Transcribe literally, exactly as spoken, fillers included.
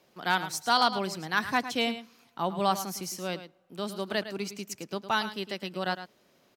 ráno vstala, boli sme na chate a obola som si svoje dosť dobré turistické topánky, také Gora